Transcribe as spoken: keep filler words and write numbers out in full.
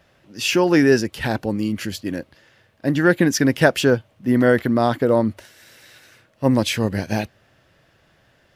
surely there's a cap on the interest in it. And do you reckon it's going to capture the American market? I'm, I'm not sure about that.